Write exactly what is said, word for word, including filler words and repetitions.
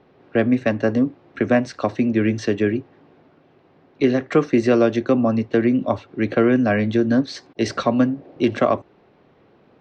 Remifentanil prevents coughing during surgery. Electrophysiological monitoring of recurrent laryngeal nerves is common intraoperatively.